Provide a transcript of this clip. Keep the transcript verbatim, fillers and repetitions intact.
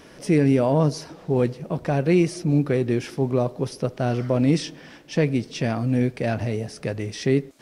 Célja az, hogy akár rész munkaidős foglalkoztatásban is segítse a nők elhelyezkedését.